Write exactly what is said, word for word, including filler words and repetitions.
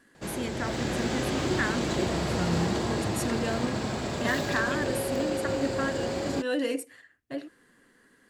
Sim, ele estava pensando que ia ser um arte, ele falando, tipo, se olhando minha cara, assim, sabe, reparando os meus jeitos.